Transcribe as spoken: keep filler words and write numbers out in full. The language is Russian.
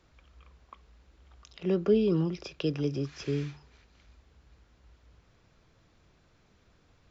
любые мультики для детей